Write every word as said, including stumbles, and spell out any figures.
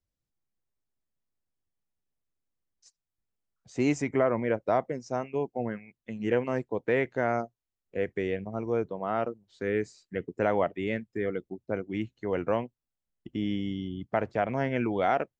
Sí, sí, claro. Mira, estaba pensando como en, en ir a una discoteca, eh, pedirnos algo de tomar, no sé si le gusta el aguardiente o le gusta el whisky o el ron, y parcharnos en el lugar.